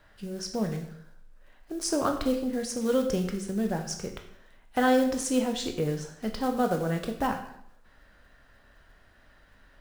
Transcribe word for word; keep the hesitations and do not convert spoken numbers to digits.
you this morning, and so I'm taking her some little dainties in my basket, and I am to see how she is and tell mother when I get back."